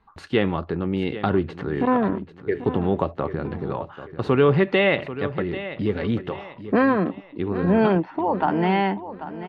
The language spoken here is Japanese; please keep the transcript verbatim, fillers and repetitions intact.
付き合いもあって飲み歩いてたというか、うん、ことも多かったわけなんだけど、それを経てやっぱり家がいいと、うん、いうことですね。うん、そうだね。